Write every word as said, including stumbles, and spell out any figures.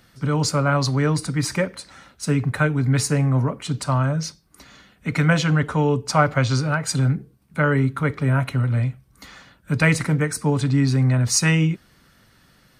but it also allows wheels to be skipped so you can cope with missing or ruptured tyres. It can measure and record tyre pressures at an accident very quickly and accurately. The data can be exported using N F C.